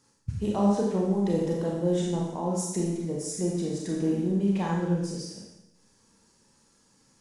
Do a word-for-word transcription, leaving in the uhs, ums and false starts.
He also promoted the conversion of all state legislatures to the unicameral system.